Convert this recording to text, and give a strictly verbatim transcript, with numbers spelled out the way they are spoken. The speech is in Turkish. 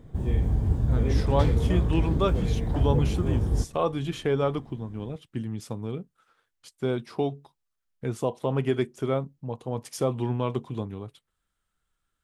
Yani şu anki durumda hiç kullanışlı değil. Sadece şeylerde kullanıyorlar bilim insanları. İşte çok hesaplama gerektiren matematiksel durumlarda kullanıyorlar.